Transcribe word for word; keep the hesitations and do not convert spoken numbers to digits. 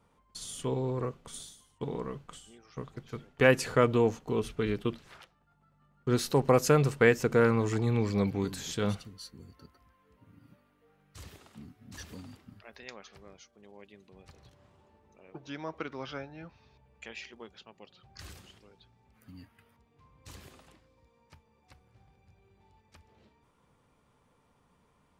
сорок, сорок, сорок. Это пять ходов, господи. Тут уже сто процентов появится, когда оно уже не нужно будет. Все. Это не важно, главное, чтобы у него один был этот. Дима, предложение. Короче, любой космопорт строит. Нет.